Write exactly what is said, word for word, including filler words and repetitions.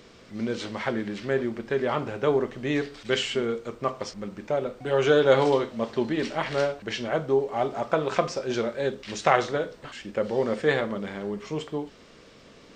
من الناتج المحلي الاجمالي، وبالتالي عندها دور كبير باش تنقص من البطاله. بعجاله هو مطلوبين احنا باش نعدوا على الاقل خمسه اجراءات مستعجله باش يتابعونا فيها معناها وين باش نوصلوا.